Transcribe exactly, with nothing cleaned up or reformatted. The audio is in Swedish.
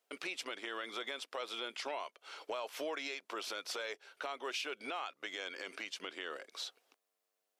impeachment hearings against President Trump, while forty-eight percent say Congress should not begin impeachment hearings.